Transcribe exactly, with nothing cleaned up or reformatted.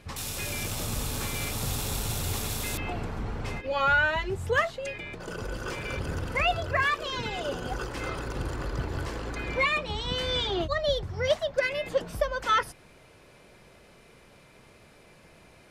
One slushie. Granny, Granny! Granny! We need Greasy Granny took some of our